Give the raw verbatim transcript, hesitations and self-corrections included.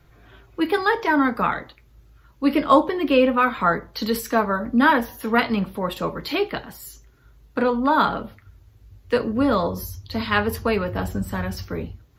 We can let down our guard. We can open the gate of our heart to discover not a threatening force to overtake us, but a love that wills to have its way with us and set us free.